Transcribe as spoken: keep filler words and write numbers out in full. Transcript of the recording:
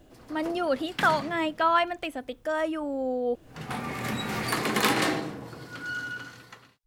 มันอยู่ที่โต๊ะไงก้อยมันติดสติกเกอร์อยู่